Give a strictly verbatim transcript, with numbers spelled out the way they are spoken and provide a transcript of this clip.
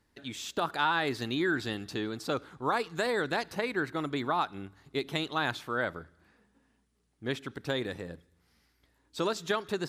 you stuck eyes and ears into. And so right there, that tater is going to be rotten. It can't last forever. Mister Potato Head. So let's jump to the